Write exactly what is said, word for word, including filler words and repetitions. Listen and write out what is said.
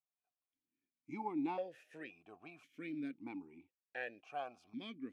You are now free to reframe that memory and transmogrify